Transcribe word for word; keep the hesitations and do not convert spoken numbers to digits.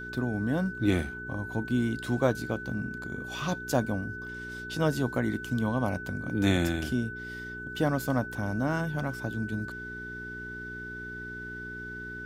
들어오면 예. 어, 거기 두 가지가 어떤 그 화합작용, 시너지 효과를 일으키는 경우가 많았던 것 같아요. 네. 특히 피아노 소나타나 현악 사중주는